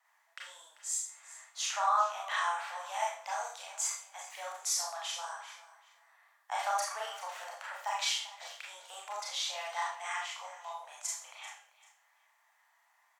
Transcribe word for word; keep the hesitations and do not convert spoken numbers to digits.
beings, strong and powerful yet delicate and filled with so much love. I felt grateful for the perfection of being able to share that magical moment with him.